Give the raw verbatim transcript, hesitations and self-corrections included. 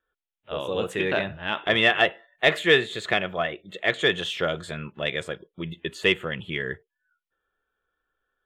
Oh, level let's two get again. That I mean, I extra is just kind of like extra just shrugs and like it's like we it's safer in here.